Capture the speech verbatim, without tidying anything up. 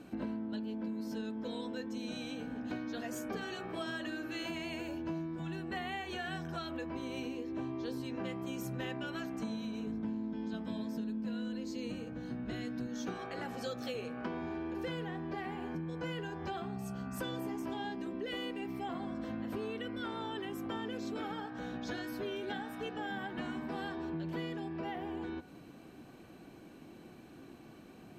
Malgré tout ce qu'on me dit, je reste le poing levé. Pour le meilleur comme le pire, je suis métisse mais pas martyr. J'avance le cœur léger, mais toujours, et là vous entrez. Me fait la tête, mon vélo danse, sans cesse redoubler d'efforts. La vie ne m'en laisse pas le choix, je suis là ce qui bat le roi, malgré nos peines.